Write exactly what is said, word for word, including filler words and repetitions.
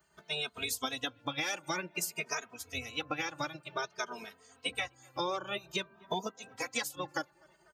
ये पुलिस वाले जब बगैर वारंट किसी के घर घुसते हैं, ये बगैर वारंट की बात कर रहा हूँ मैं, ठीक है। और ये बहुत ही घटिया सलूक कर